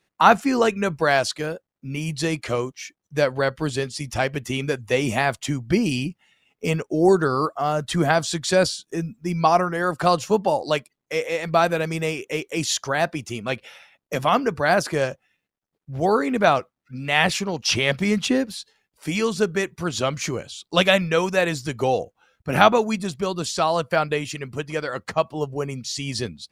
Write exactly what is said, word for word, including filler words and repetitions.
I feel like Nebraska needs a coach that represents the type of team that they have to be in order uh, to have success in the modern era of college football. Like, and by that, I mean a, a, a scrappy team. Like, if I'm Nebraska, worrying about national championships feels a bit presumptuous. Like, I know that is the goal, but how about we just build a solid foundation and put together a couple of winning seasons